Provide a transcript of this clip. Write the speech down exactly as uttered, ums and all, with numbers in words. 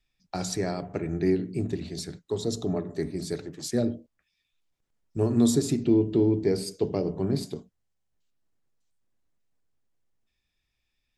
hacia aprender inteligencia, cosas como la inteligencia artificial. No, no sé si tú, tú te has topado con esto.